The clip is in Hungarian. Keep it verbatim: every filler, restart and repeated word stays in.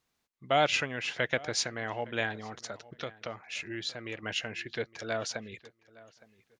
Bársonyos, fekete szeme a hableány arcát kutatta, s ő szemérmesen sütötte le a szemét.